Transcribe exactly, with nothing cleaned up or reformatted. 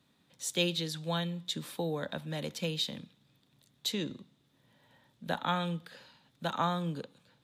Stages one to four of meditation. Two, the Ang, the Ang,